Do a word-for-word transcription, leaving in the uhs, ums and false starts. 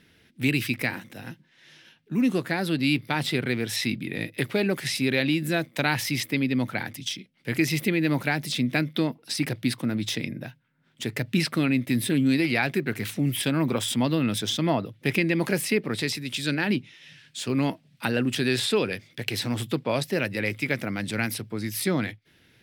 verificata, l'unico caso di pace irreversibile è quello che si realizza tra sistemi democratici, perché i sistemi democratici intanto si capiscono a vicenda, cioè capiscono le intenzioni gli uni degli altri perché funzionano grosso modo nello stesso modo, perché in democrazia i processi decisionali sono alla luce del sole, perché sono sottoposti alla dialettica tra maggioranza e opposizione.